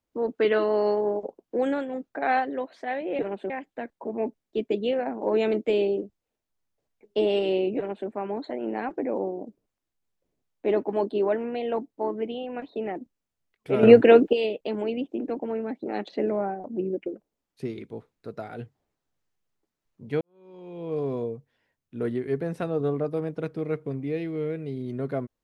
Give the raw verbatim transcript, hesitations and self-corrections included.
o- pero uno nunca lo sabe, no sé, hasta como que te llega. Obviamente eh, yo no soy famosa ni nada, pero, pero como que igual me lo podría imaginar. Pero yo Claro, creo que es muy distinto como imaginárselo a vivirlo. sí, pues, total. Yo lo llevé pensando todo el rato mientras tú respondías y, weón, y no cambié.